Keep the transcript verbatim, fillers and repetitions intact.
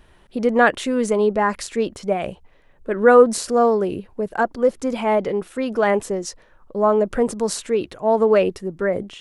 He did not choose any back street today, but rode slowly, with uplifted head and free glances, along the principal street all the way to the bridge.